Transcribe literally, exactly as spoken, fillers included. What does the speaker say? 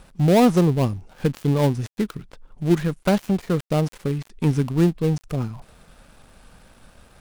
More than one, had she known the secret, would have fashioned her son's face in the Gwynplaine style.